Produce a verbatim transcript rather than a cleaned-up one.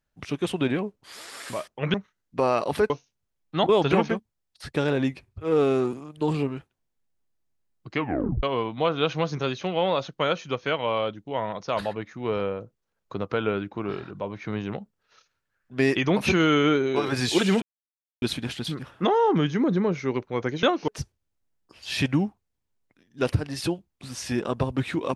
Chacun son délire. Bah, en bien. Bah, en fait, Quoi? Non? ouais, en T'as bien, en jamais bien. fait? C'est carré la ligue. Euh, non, jamais. Ok, bon. Euh, moi, là, chez moi, c'est une tradition, vraiment, à chaque mariage, tu dois faire, euh, du coup, un, tu sais, un barbecue, euh, qu'on appelle, euh, du coup, le, le barbecue musulman. Mais, Et en donc, fait, ouais, euh... vas-y, ouais, je je dis-moi. te laisse finir, je te laisse finir. Non, mais dis-moi, dis-moi, je réponds à ta question, quoi. Chez nous, la tradition, c'est un barbecue